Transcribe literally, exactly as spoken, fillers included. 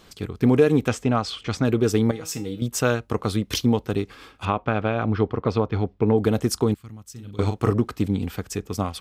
Ty moderní testy nás v současné době zajímají asi nejvíce, prokazují přímo tedy H P V a můžou prokazovat jeho plnou genetickou informaci nebo jeho produktivní infekci. To znamená,